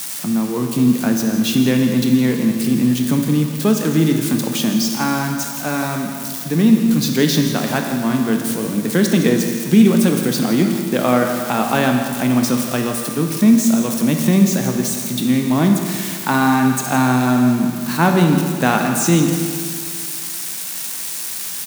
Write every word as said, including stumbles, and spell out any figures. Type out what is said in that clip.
I'm now working as a machine learning engineer in a clean energy company. It was a really different options, and um, the main considerations that I had in mind were the following. The first thing is, really, what type of person are you? There are, uh, I am, I know myself, I love to build things, I love to make things, I have this engineering mind, and um, having that and seeing